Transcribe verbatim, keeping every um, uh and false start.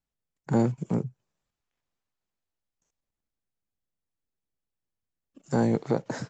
اه اه. ايوه.